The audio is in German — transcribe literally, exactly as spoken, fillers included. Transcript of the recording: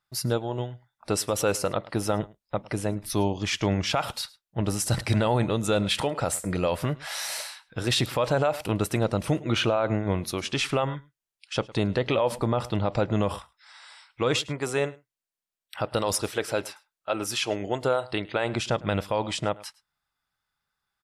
in der Wohnung. Das Wasser ist dann abgesang- abgesenkt so Richtung Schacht und das ist dann genau in unseren Stromkasten gelaufen. Richtig vorteilhaft und das Ding hat dann Funken geschlagen und so Stichflammen. Ich habe den Deckel aufgemacht und habe halt nur noch Leuchten gesehen. Habe dann aus Reflex halt alle Sicherungen runter, den Kleinen geschnappt, meine Frau geschnappt.